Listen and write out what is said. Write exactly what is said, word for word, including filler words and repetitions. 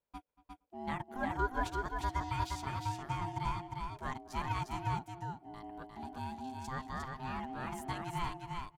ನಡ್ಕೊಂಡು ಹೋಗೋಷ್ಟು ಹತ್ರದಲ್ಲೇ ಶಾಲೆ ಇದೆ ಅಂದ್ರೆ ಭರ್ಜರಿಯಾಗಿ ಆಯ್ತಿದ್ದು. ನನ್ನ ಮಕ್ಕಳಿಗೆ ಈ ಜಾಗ ಮಾಡಿಸ್ದಂಗಿದೆ.